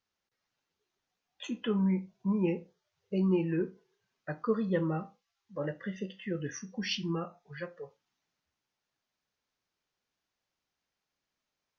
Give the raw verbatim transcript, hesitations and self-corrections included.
Tsutomu Mie est né le à Koriyama dans la préfecture de Fukushima au Japon.